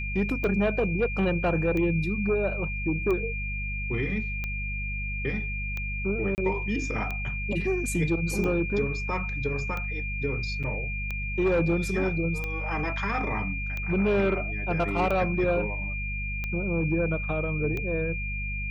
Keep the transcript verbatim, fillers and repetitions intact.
itu ternyata dia klan Targaryen juga waktu itu. Wih, eh, wih, kok bisa? Iya, si Jon Snow itu. Jon Stark, Jon Stark itu Jon Snow. Iya, Jon Snow, Jon Snow. Uh, anak haram kan? Bener, anak, anak haram dia. Uh, dia anak haram dari Ed.